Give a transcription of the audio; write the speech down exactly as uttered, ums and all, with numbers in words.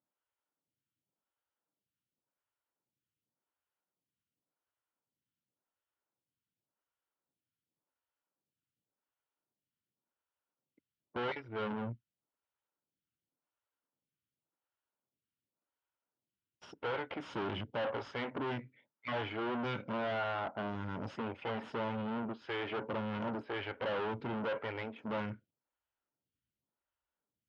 Pois é. Espero que seja. O Papa sempre ajuda a, a assim, influenciar o mundo, seja para um lado, seja para outro, independente da,